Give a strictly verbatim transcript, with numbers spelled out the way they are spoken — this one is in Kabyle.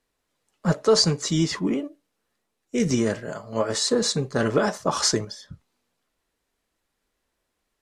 Aṭas n tyitwin i d-yerra uɛessas n terbaɛt taxṣimt.